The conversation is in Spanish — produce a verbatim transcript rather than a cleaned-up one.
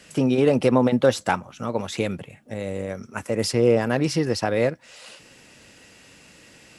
distinguir en qué momento estamos, ¿no? Como siempre. Eh, hacer ese análisis de saber